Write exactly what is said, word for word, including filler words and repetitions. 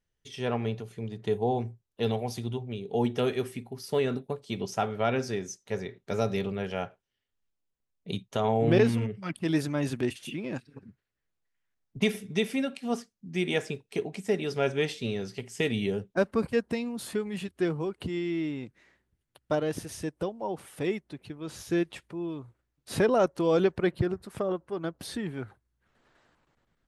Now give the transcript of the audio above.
Geralmente um filme de terror, eu não consigo dormir. Ou então eu fico sonhando com aquilo, sabe? Várias vezes. Quer dizer, pesadelo, né, já. Então, Mesmo aqueles mais bestinhas, def- defina o que você diria assim, o que, o que seria os mais bestinhas? O que é que seria? é porque tem uns filmes de terror que parece ser tão mal feito que você, tipo, sei lá, tu olha pra aquilo e tu fala, pô, não é possível.